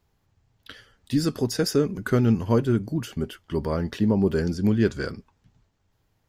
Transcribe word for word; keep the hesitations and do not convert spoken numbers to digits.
Diese Prozesse können heute gut mit globalen Klimamodellen simuliert werden.